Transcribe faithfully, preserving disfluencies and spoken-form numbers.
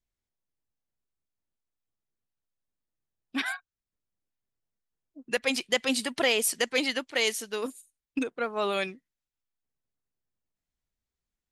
Depende, depende do preço, depende do preço do, do provolone.